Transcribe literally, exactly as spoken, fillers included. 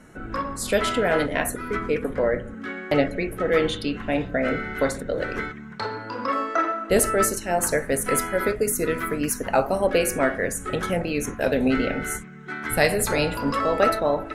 Stretched around an acid-free paperboard and a three quarter inch deep pine frame for stability. This versatile surface is perfectly suited for use with alcohol-based markers and can be used with other mediums. Sizes range from twelve by twelve